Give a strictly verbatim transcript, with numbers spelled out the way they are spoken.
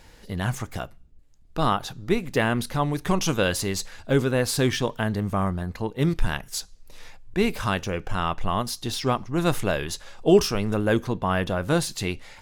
in Africa. But big dams come with controversies over their social and environmental impacts. Big hydropower plants disrupt river flows, altering the local biodiversity